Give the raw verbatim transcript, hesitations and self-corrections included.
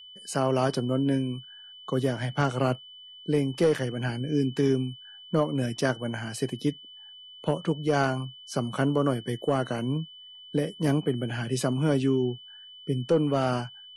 ชาวลาวจํานวนหนึ่งก็อยากให้ภาครัฐเร่งแก้ไขปัญหาอื่นตื่มนอกเหนือจากปัญหาเศรษฐกิจเพราะทุกอย่างสําคัญบ่น้อยไปกว่ากันและยังเป็นปัญหาที่ซ้ําเฮืออยู่เป็นต้นว่า